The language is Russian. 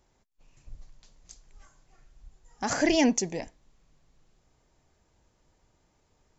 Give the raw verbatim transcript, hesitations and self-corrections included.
а хрен тебе